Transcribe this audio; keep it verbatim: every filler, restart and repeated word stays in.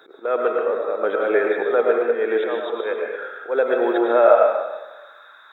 لا من رؤساء مجالس ولا من لجان صلح ولا من وجهاء